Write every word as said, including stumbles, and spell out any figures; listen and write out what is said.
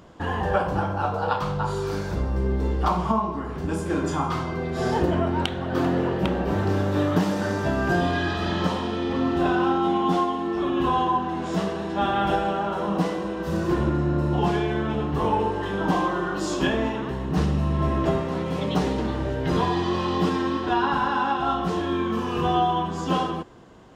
I'm hungry. Let's get a time.